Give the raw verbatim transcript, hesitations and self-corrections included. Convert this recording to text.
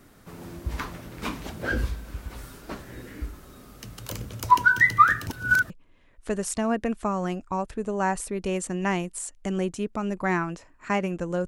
For the snow had been falling all through the last three days and nights, and lay deep on the ground, hiding the low